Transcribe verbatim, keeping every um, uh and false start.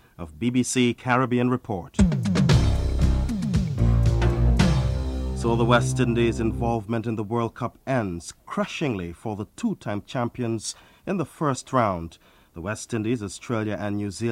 of B B C Caribbean Report. So the West Indies' involvement in the World Cup ends crushingly for the two-time champions in the first round. The West Indies, Australia and New Zealand